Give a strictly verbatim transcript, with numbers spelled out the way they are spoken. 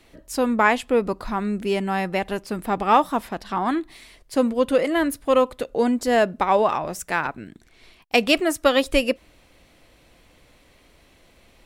Zum Beispiel bekommen wir neue Werte zum Verbrauchervertrauen, zum Bruttoinlandsprodukt und äh, Bauausgaben. Ergebnisberichte gibt